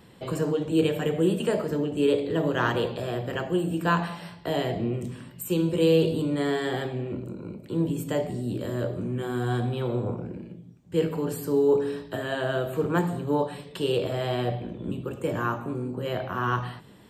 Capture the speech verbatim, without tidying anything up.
Cosa vuol dire fare politica e cosa vuol dire lavorare eh, per la politica, eh, sempre in, in vista di eh, un mio percorso eh, formativo che eh, mi porterà comunque a